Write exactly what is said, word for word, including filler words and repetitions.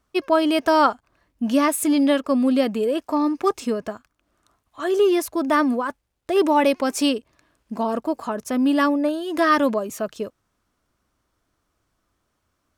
पहिले त ग्यास सिलिन्डरको मूल्य धेरै कम पो थियो त। अहिले यसको दाम ह्वात्तै बढेपछि घरको खर्च मिलाउनै गाह्रो भइसक्यो।